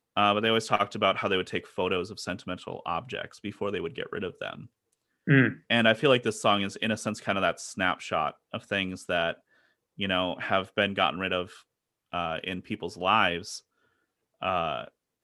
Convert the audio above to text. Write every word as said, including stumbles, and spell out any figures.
Uh, but they always talked about how they would take photos of sentimental objects before they would get rid of them. Mm. And I feel like this song is, in a sense, kind of that snapshot of things that, you know, have been gotten rid of uh, in people's lives. Uh,